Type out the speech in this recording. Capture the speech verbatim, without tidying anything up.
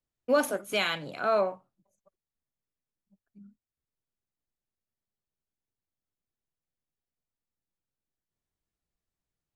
وسط يعني، اه.